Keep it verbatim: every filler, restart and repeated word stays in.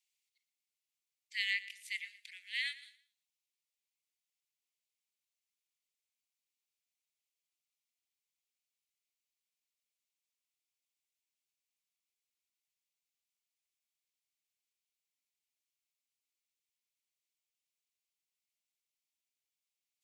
Será que seria um problema?